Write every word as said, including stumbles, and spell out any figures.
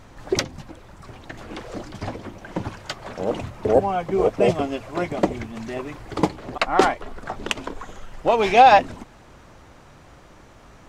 I want to do a thing on this rig I'm using, Debbie. All right. What we got